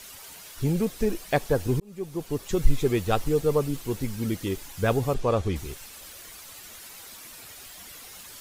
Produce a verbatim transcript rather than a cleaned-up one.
হিন্দুত্বের একটা গ্রহণযোগ্য প্রচ্ছদ হিসেবে জাতীয়তাবাদী প্রতীকগুলিকে ব্যবহার করা হইবে।